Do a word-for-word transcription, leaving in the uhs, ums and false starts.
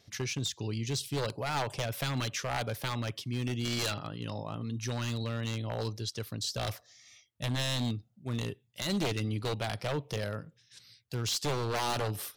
nutrition school, you just feel like, wow, okay, I found my tribe, I found my community, uh, you know, I'm enjoying learning all of this different stuff. And then when it ended and you go back out there, there's still a lot of